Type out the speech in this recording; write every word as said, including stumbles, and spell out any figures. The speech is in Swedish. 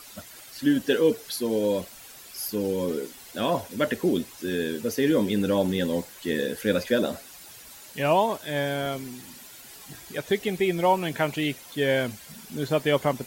sluter upp så, så ja, det vart det coolt. Eh, vad säger du om inramningen och eh, fredagskvällen? Ja, eh, jag tycker inte inramningen kanske gick... Eh, nu satte jag framför